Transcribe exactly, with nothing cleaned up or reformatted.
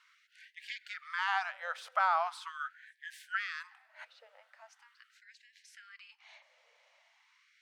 You can't get mad at your spouse or your friend. Action and customs enforcement facility.